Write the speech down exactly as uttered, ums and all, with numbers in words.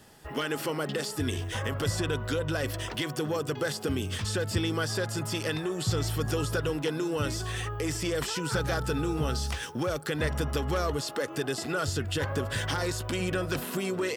Running for my destiny, in pursuit of good life, give the world the best of me. Certainly my certainty and nuisance for those that don't get nuance. A C F shoes, I got the new ones. Well connected, the well respected, it's not subjective. High speed on the freeway,